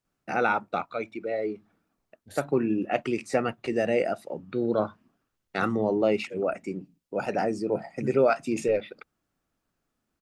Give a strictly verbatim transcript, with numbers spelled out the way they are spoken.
القلعة بتاع قايتباي، بس تاكل أكلة سمك كده رايقة في قدورة. يا عم والله شوقتني، واحد عايز يروح دلوقتي يسافر.